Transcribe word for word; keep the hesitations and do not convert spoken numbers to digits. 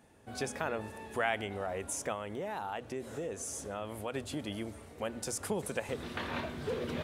Just kind of bragging rights, going, yeah, I did this. Uh, what did you do? You went to school today.